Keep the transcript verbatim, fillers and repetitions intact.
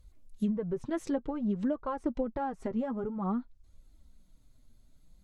இந்த பிசினஸ்ல போய் இவ்ளோ காசு போட்டா சரியா வருமா?